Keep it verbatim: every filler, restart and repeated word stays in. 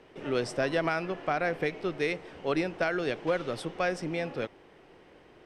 Lo está llamando para efectos de orientarlo de acuerdo a su padecimiento.